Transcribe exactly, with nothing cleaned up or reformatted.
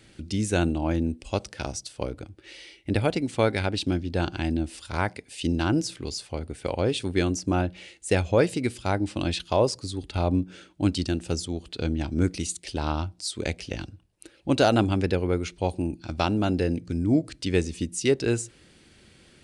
dieser neuen Podcast-Folge. In der heutigen Folge habe ich mal wieder eine Frag-Finanzfluss-Folge für euch, wo wir uns mal sehr häufige Fragen von euch rausgesucht haben und die dann versucht, ähm, ja, möglichst klar zu erklären. Unter anderem haben wir darüber gesprochen, wann man denn genug diversifiziert ist,